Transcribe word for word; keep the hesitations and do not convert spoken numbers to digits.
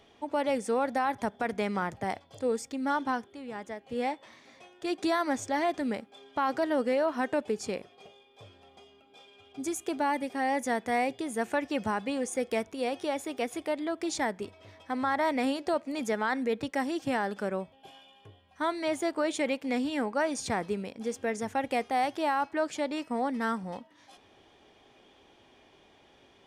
मुँह पर एक ज़ोरदार थप्पड़ दे मारता है तो उसकी माँ भागती हुई आ जाती है कि क्या मसला है तुम्हें, पागल हो गए हो, हटो पीछे। जिसके बाद दिखाया जाता है कि ज़फ़र की भाभी उससे कहती है कि ऐसे कैसे कर लो कि शादी, हमारा नहीं तो अपनी जवान बेटी का ही ख्याल करो, हम में से कोई शरीक नहीं होगा इस शादी में। जिस पर ज़फ़र कहता है कि आप लोग शरीक हो ना हो,